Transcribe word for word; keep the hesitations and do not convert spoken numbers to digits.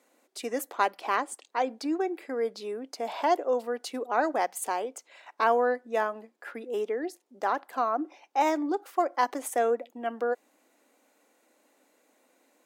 to this podcast, I do encourage you to head over to our website, our young creators dot com, and look for episode number